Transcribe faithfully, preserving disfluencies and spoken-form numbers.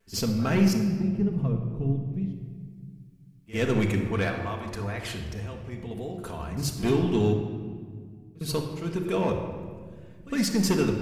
this amazing beacon of hope called Vision. Together we can put our love into action to help people of all kinds build or consult the truth of God. Please consider the